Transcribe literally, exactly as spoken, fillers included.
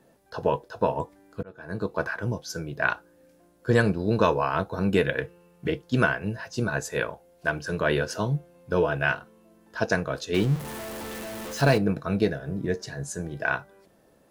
터벅터벅 걸어가는 것과 다름없습니다. 그냥 누군가와 관계를 맺기만 하지 마세요. 남성과 여성, 너와 나, 타장과 죄인. 살아있는 관계는 이렇지 않습니다.